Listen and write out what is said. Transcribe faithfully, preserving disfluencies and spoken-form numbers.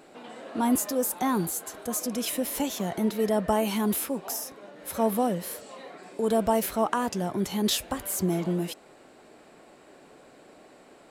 Meinst du es ernst, dass du dich für Fächer entweder bei Herrn Fuchs, Frau Wolf oder bei Frau Adler und Herrn Spatz melden möchtest?